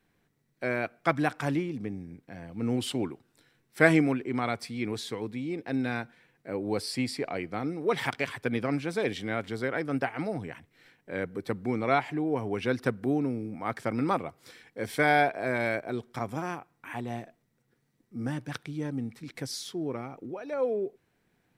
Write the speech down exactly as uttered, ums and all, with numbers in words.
قبل قليل من من وصوله. فهموا الإماراتيين والسعوديين أن والسيسي أيضا، والحقيقة حتى النظام الجزائري جنرال الجزائر أيضا دعموه، يعني تبون راح له وهو جل تبون وأكثر من مرة. فالقضاء على ما بقي من تلك الصورة ولو